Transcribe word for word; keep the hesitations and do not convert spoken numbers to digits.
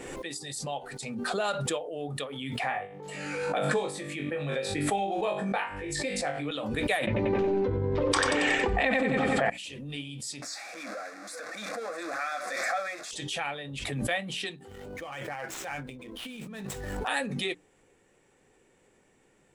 business marketing club dot org dot U K. Of course, if you've been with us before, well, welcome back. It's good to have you along again. Every profession needs its heroes, the people who have the courage to challenge convention, drive outstanding achievement, and give